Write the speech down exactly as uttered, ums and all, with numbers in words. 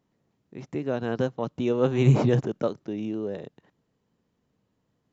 we still got another forty over minutes just to talk to you eh